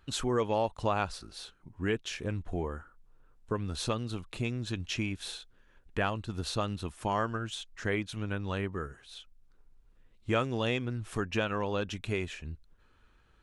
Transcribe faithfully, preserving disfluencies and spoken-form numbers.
Students were of all classes, rich and poor, from the sons of kings and chiefs down to the sons of farmers, tradesmen, and laborers. Young laymen for general education,